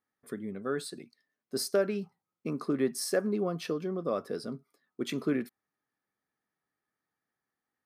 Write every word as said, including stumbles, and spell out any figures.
Stanford University. The study included seventy-one children with autism, which included